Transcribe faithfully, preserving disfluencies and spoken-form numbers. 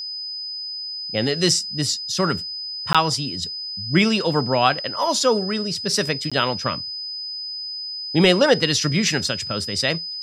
And this, this sort of policy is really overbroad and also really specific to Donald Trump. We may limit the distribution of such posts, they say,